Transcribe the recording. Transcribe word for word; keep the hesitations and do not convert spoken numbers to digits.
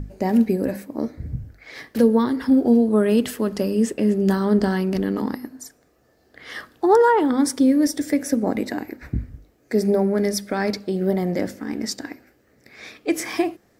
Them beautiful. The one who overate for days is now dying in annoyance. All I ask you is to fix a body type, because no one is bright even in their finest type. It's heck